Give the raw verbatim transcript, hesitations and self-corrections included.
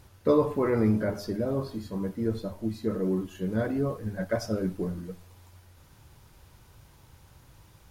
Todos fueron encarcelados y sometidos a juicio revolucionario en la Casa del Pueblo.